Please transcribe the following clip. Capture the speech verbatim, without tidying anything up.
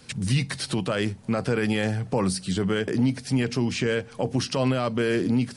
wikt tutaj na terenie Polski, żeby nikt nie czuł się opuszczony, aby nikt